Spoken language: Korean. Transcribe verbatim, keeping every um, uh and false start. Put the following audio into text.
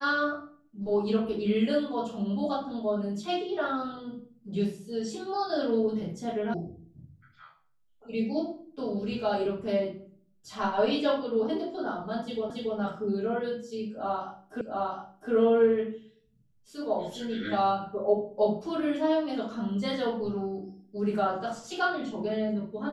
뭐 이렇게 읽는 거 정보 같은 거는 책이랑 뉴스, 신문으로 대체를 하고 그리고 또 우리가 이렇게 자의적으로 핸드폰을 안 만지거나 그럴지가 그, 아, 그럴 수가 없으니까 그 어, 어플을 사용해서 강제적으로 우리가 딱 시간을 정해놓고